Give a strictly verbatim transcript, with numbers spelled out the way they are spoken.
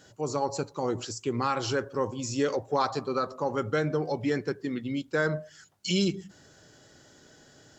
pozaodsetkowych. Wszystkie marże, prowizje, opłaty dodatkowe będą objęte tym limitem i